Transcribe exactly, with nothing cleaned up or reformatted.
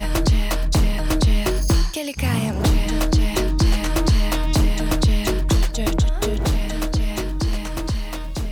Келикаем.